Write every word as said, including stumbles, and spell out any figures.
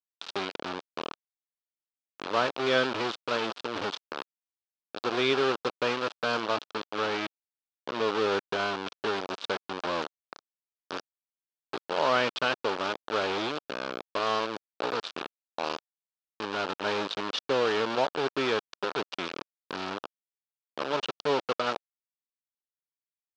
rightly earned his place in history as the leader of the famous Dambusters raid on the Ruhr Dams during the Second World War. Before I tackle that raid and found policy in that amazing story and what will be a trilogy, uh, I want to talk about